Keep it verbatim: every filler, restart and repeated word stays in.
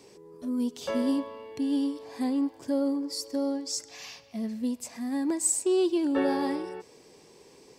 we keep behind closed doors. Every time I see you, I